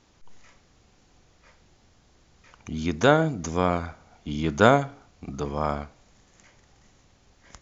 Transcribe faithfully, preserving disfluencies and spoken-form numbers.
еда два еда два